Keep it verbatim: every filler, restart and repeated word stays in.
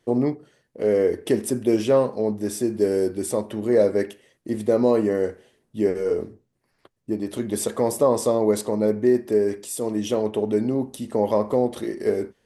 sur nous, euh, quel type de gens on décide de, de s'entourer avec. Évidemment, il y a, un- il y a, il y a des trucs de circonstances, hein, où est-ce qu'on habite, euh, qui sont les gens autour de nous, qui qu'on rencontre. euh,